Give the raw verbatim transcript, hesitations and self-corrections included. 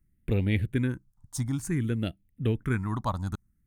പ്രമേഹത്തിന് ചികിത്സയില്ലെന്നാ doctor എന്നോട് പറഞ്ഞത്.